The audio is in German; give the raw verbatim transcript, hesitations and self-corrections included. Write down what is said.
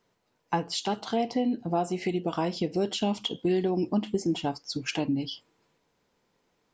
Als Stadträtin war sie für die Bereiche Wirtschaft, Bildung und Wissenschaft zuständig.